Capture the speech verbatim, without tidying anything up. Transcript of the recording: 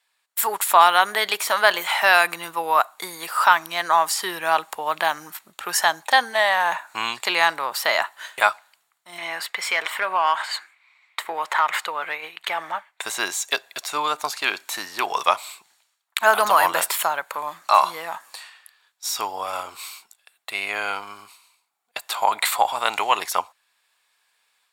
fortfarande liksom väldigt hög nivå i genren av suröl på den procenten eh, mm. skulle jag ändå säga. Ja. Eh, speciellt för att vara två och ett halvt år gammal. Precis. Jag, jag tror att de skrev ut tio år, va? Ja, de, de var ju bäst före på ja. tio, ja. Så eh, det är ju ett tag kvar ändå liksom.